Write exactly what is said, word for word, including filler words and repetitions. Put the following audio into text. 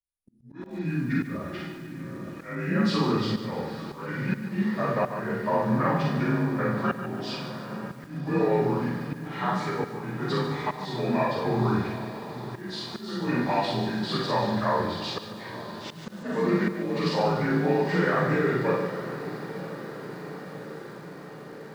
Will you do that? And the answer is no. Eat a diet of Mountain Dew and Pringles. You will overeat. You have to overeat. It's impossible not to overeat. It's physically impossible to eat six thousand calories a step. Other people will just argue, well, okay, I get it, but